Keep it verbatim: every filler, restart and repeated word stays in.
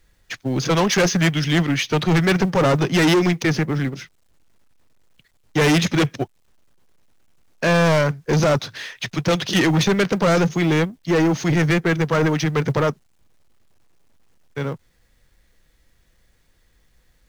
Tipo, se eu não tivesse lido os livros, tanto que eu vi a primeira temporada, e aí eu me interessei pelos livros. E aí, tipo, depois... É, exato. Tipo, tanto que eu gostei da primeira temporada, fui ler, e aí eu fui rever a primeira temporada e eu tive a primeira temporada. Entendeu?